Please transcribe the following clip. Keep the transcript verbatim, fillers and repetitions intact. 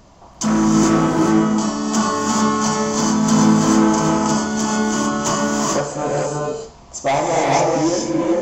Das war also zweimal